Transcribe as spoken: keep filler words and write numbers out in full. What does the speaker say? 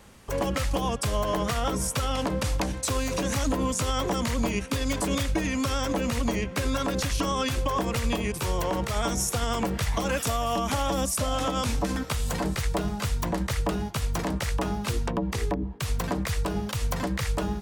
پا به پاتا هستم تویی که هنوزم همونی نمیتونی بی من بمونی به نم چشای بارونیت وابستم آره تا هستم